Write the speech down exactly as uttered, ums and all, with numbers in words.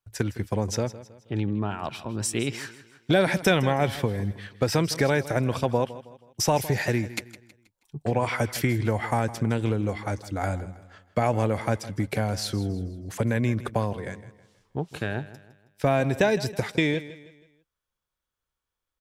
اللي في فرنسا يعني ما أعرفه بس إيه لا لا حتى أنا ما أعرفه يعني، بس أمس قريت عنه خبر صار في حريق وراحت فيه لوحات من أغلى اللوحات في العالم، بعضها لوحات البيكاسو وفنانين كبار يعني. أوكي. فنتائج التحقيق